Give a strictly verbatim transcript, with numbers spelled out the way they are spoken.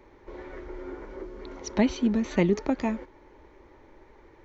спасибо салют пока